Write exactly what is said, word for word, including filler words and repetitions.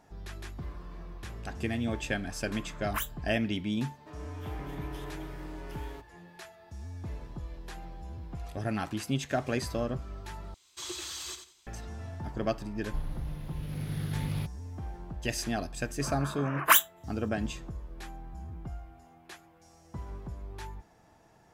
Taky není o čem, S sedm, A M D B. Ohraná písnička, Play Store. Acrobat Reader. Těsně, ale přeci Samsung. Underbench.